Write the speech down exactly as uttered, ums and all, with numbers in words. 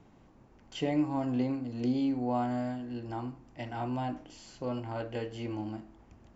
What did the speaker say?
Cheang Hong Lim Lee Wee Nam and Ahmad Sonhadji Mohamad